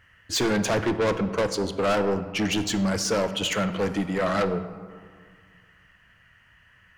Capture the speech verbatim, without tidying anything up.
sit and tie people up in pretzels, but I will jujitsu myself just trying to play D D R. I will